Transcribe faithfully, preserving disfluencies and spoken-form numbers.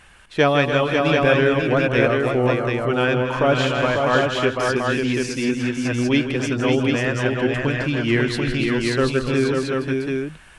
Shall I know any better what they are for, when I am crushed by hardships and idiocy, and weak as an old man after twenty years of penal servitude?